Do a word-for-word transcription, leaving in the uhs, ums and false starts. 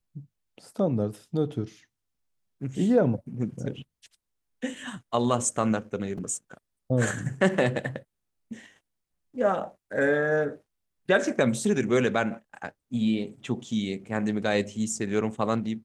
Standart, nötr. İyi ama. Yani. Allah standarttan ayırmasın. Ya e, gerçekten bir süredir böyle ben iyi, çok iyi, kendimi gayet iyi hissediyorum falan deyip